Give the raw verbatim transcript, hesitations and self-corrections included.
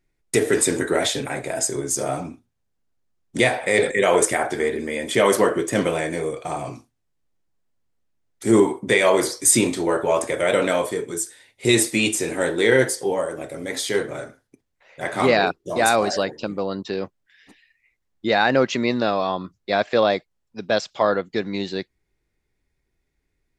difference in progression, I guess. It was, um, yeah, it, it always captivated me. And she always worked with Timberland, who, um, who they always seemed to work well together. I don't know if it was his beats and her lyrics or like a mixture, but that Yeah, combination is yeah, always I always liked fire. Timbaland too. Yeah, I know what you mean though. Um, yeah, I feel like the best part of good music